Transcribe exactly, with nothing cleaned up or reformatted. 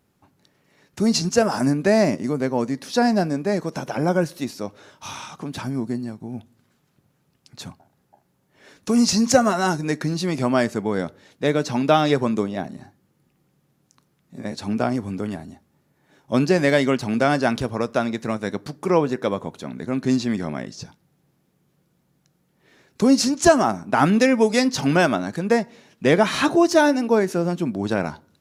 돈이 진짜 많은데 이거 내가 어디 투자해놨는데 그거 다 날아갈 수도 있어. 아, 그럼 잠이 오겠냐고. 그렇죠? 돈이 진짜 많아. 근데 근심이 겸하여서 뭐예요? 내가 정당하게 번 돈이 아니야. 내가 정당하게 번 돈이 아니야. 언제 내가 이걸 정당하지 않게 벌었다는 게 드러나서 내가 부끄러워질까 봐 걱정돼. 그럼 근심이 겸하여지죠. 돈이 진짜 많아. 남들 보기엔 정말 많아. 근데 내가 하고자 하는 거에 있어서는 좀 모자라.